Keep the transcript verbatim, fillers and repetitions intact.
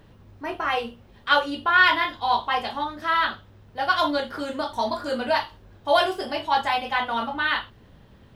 ไม่ไปเอาอีป้านั่นออกไปจากห้องข้างๆแล้วก็เอาเงินคืนของเมื่อคืนมาด้วยเพราะว่ารู้สึกไม่พอใจในการนอนมากๆ